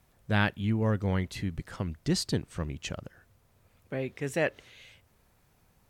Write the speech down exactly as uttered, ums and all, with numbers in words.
that you are going to become distant from each other. Right, because that